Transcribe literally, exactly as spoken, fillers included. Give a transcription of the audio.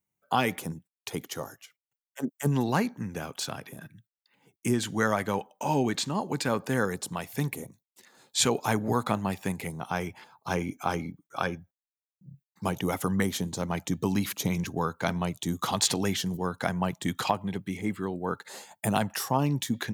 I can take charge. And enlightened outside in is where I go, oh, it's not what's out there, it's my thinking. So I work on my thinking. I, I, I, I might do affirmations. I might do belief change work. I might do constellation work. I might do cognitive behavioral work. And I'm trying to